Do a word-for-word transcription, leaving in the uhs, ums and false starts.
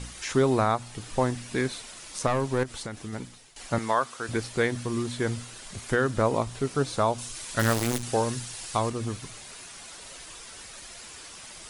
shrill laugh to point this sour grape sentiment and mark her disdain for Lucien, the fair Bella took herself and her lean form out of the room.